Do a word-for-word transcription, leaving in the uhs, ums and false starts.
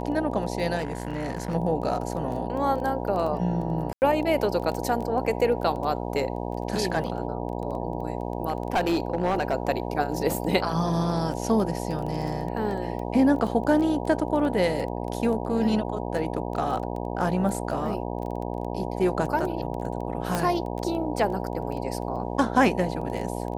なのかもしれないですね。その方がそのまあなんか、うん、プライベートとかとちゃんと分けてる感はあって確かにいいのかなとは思いまったり思わなかったりって感じですね。ああそうですよね、はい、えなんか他に行ったところで記憶に残ったりとかありますか？はい、行ってよかったと思ったところ、はい、最近じゃなくてもいいですか？あはい大丈夫です。